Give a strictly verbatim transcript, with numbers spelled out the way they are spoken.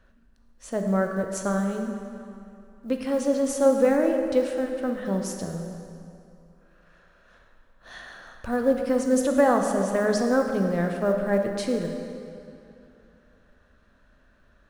said Margaret, sighing, because it is so very different from Hellstone. Partly because Mister Bell says there is an opening there for a private tutor.